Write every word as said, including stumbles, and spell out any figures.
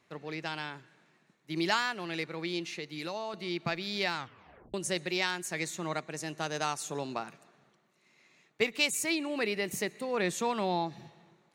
metropolitana di Milano, nelle province di Lodi, Pavia, Monza e Brianza, che sono rappresentate da Assolombarda. Perché se i numeri del settore sono